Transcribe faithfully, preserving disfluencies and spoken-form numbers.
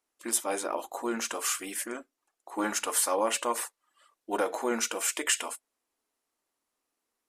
beispielsweise auch Kohlenstoffschwefel, Kohlenstoffsauerstoff oder Kohlenstoffstickstoff.